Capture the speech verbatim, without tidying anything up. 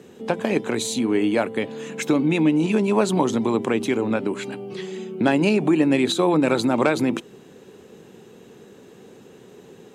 Такая красивая и яркая, что мимо нее невозможно было пройти равнодушно. На ней были нарисованы разнообразные птицы.